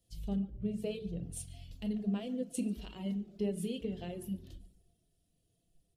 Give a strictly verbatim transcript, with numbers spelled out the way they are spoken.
von Resilience, einem gemeinnützigen Verein, der Segelreisen